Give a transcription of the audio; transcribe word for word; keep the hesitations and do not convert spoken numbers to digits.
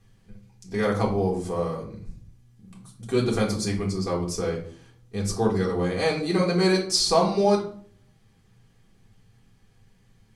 They got a couple of um, good defensive sequences, I would say, and scored the other way. And, you know, they made it somewhat